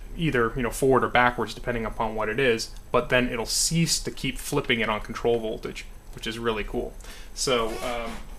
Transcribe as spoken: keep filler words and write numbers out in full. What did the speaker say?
either, you know, forward or backwards, depending upon what it is, but then it'll cease to keep flipping it on control voltage, which is really cool. So um,